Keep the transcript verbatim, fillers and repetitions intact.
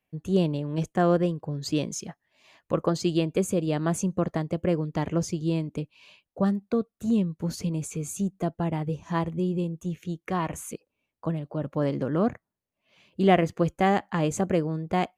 mantiene un estado de inconsciencia. Por consiguiente, sería más importante preguntar lo siguiente: ¿cuánto tiempo se necesita para dejar de identificarse con el cuerpo del dolor? Y la respuesta a esa pregunta